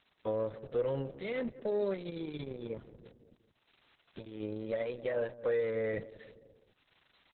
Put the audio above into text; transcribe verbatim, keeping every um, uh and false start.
duró un tiempo y y ahí ya después